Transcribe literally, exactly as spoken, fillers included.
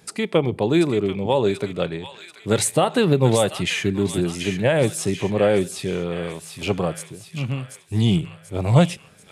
скипами, палили, руйнували і так далі. Верстати винуваті, що люди звільняються і помирають в жебрацтві? Угу. Ні. Винуваті?